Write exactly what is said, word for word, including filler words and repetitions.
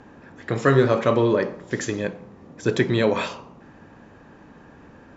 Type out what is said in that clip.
I confirm you'll have trouble like fixing it, because it took me a while.